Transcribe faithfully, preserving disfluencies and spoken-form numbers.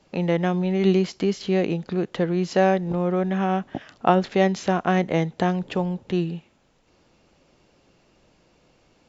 in the nominees' list this year include Theresa Noronha, Alfian Sa'At and Tan Chong Tee.